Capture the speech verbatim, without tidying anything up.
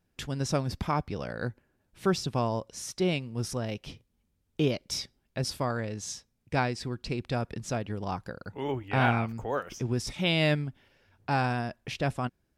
when the song was popular, first of all, Sting was like it as far as guys who were taped up inside your locker. Oh, yeah, um, of course. It was him, uh, Stefan